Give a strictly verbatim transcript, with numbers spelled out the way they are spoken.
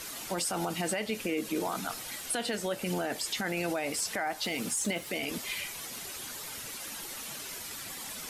or someone has educated you on them, such as licking lips, turning away, scratching, sniffing,